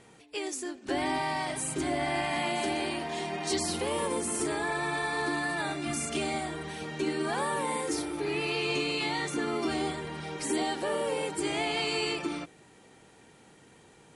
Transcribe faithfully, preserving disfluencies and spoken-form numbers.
It's the best day. Just feel the sun on your skin. You are as free as the wind. 'Cause every day